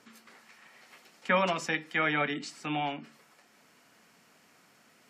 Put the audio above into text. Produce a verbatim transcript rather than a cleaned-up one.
今日の説教より質問。